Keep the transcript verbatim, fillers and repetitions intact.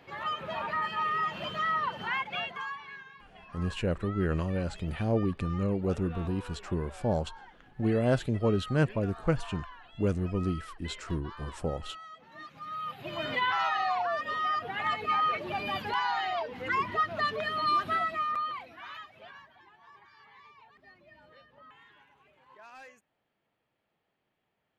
In this chapter, we are not asking how we can know whether a belief is true or false. We are asking what is meant by the question whether a belief is true or false.